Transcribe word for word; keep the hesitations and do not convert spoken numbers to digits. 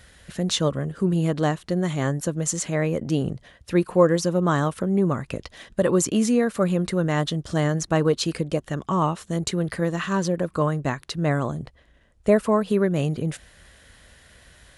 and children whom he had left in the hands of Missus Harriet Dean, three-quarters of a mile from Newmarket, but it was easier for him to imagine plans by which he could get them off than to incur the hazard of going back to Maryland. Therefore he remained in